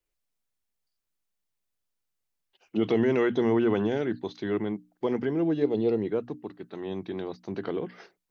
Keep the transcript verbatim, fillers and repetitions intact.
Yo también ahorita me voy a bañar y posteriormente, bueno, primero voy a bañar a mi gato porque también tiene bastante calor.